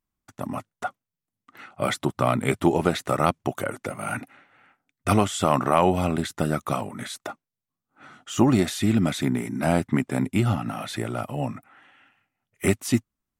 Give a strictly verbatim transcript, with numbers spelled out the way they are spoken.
Astutaan etuovesta rappukäytävään. Talossa on rauhallista ja kaunista. Sulje silmäsi, niin näet, miten ihanaa siellä on. Etsi